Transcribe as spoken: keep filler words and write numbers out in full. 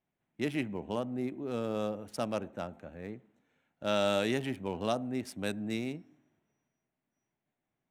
Ježíš byl hladný, uh, Samaritánka, hej. Uh, Ježíš byl hladný, smedný